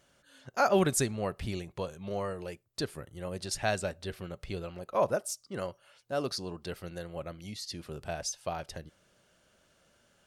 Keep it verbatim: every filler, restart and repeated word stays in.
I wouldn't say more appealing, but more like different. You know, it just has that different appeal that I'm like, oh, that's, you know, that looks a little different than what I'm used to for the past five, ten years.